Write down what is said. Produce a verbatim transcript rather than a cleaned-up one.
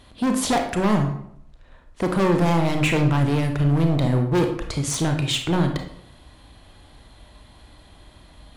He had slept well. The cold air entering by the open window whipped his sluggish blood.